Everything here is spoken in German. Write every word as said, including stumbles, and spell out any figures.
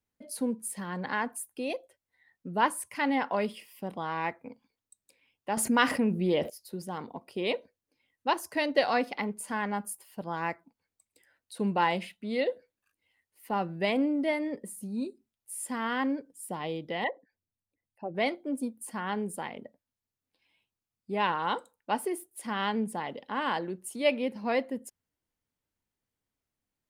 zum Zahnarzt geht, was kann er euch fragen? Das machen wir jetzt zusammen, okay? Was könnte euch ein Zahnarzt fragen? Zum Beispiel, verwenden Sie Zahnseide? Verwenden Sie Zahnseide? Ja, was ist Zahnseide? Ah, Lucia geht heute